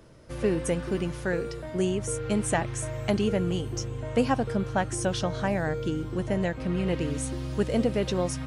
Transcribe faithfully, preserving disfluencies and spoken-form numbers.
Foods including fruit, leaves, insects, and even meat. They have a complex social hierarchy within their communities, with individuals